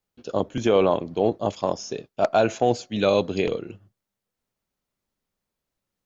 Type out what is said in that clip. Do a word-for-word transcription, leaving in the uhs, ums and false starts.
En plusieurs langues, dont en français, par Alphonse Huillard-Bréholles.